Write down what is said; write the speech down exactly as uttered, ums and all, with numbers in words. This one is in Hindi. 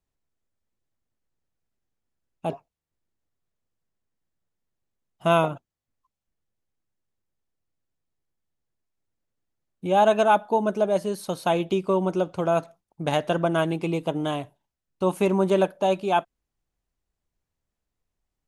अ- हाँ यार, अगर आपको मतलब ऐसे सोसाइटी को मतलब थोड़ा बेहतर बनाने के लिए करना है, तो फिर मुझे लगता है कि आप